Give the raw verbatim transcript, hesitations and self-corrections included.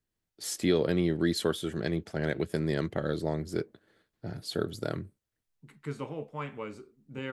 steal any resources from any planet within the Empire as long as it uh, serves them. Because the whole point was there